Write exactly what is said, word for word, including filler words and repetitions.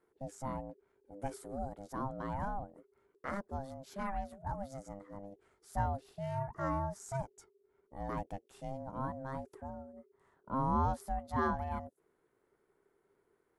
He sang, "This wood is all my own, apples and cherries, roses and honey, so here I'll sit, like a king on my throne, all so jolly and